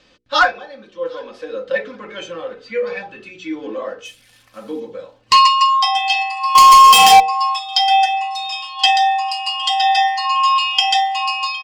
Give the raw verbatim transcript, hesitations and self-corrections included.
Hi, my name is George Balmaceda, Tycoon Percussion Artist. Here I have the T G O Large, a go-go bell.